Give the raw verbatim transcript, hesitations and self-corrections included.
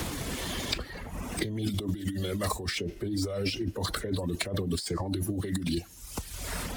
Émile Daubé lui-même accrochait paysages et portraits dans le cadre de ses rendez-vous réguliers.